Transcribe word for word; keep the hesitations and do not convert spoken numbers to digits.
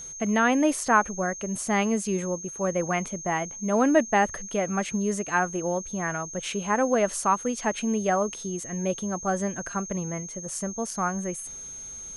At nine they stopped work and sang as usual before they went to bed. No one but Beth could get much music out of the old piano, but she had a way of softly touching the yellow keys and making a pleasant accompaniment to the simple songs they sang.